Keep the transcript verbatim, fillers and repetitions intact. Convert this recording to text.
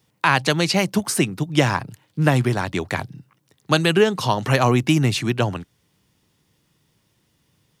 อาจจะไม่ใช่ทุกสิ่งทุกอย่างในเวลาเดียวกันมันเป็นเรื่องของ priority ในชีวิตเรามัน